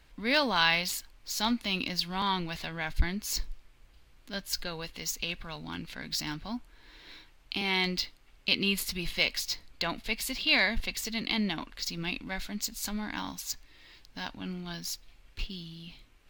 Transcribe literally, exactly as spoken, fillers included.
realize something is wrong with a reference. Let's go with this April one, for example. And it needs to be fixed. Don't fix it here. Fix it in EndNote because you might reference it somewhere else. That one was P.